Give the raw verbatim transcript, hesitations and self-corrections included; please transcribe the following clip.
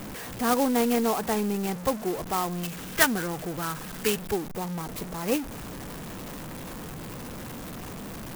ဒါကိုနိုင်ငံတော်အတိုင်ပင်ခံပုဂ္ဂိုလ်အပါအဝင်တပ်မတော်ကပါပေးပို့သွားမှာဖြစ်ပါတယ်